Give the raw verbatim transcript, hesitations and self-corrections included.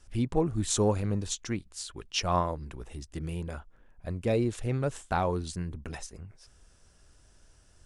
People who saw him in the streets were charmed with his demeanor and gave him a thousand blessings.